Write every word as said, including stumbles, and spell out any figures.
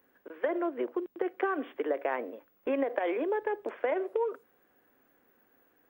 δεν οδηγούνται καν στη λεκάνη. Είναι τα λίμματα που φεύγουν